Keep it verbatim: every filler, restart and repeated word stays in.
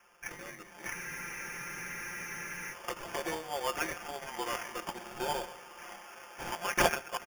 السلام عليكم ورحمة الله.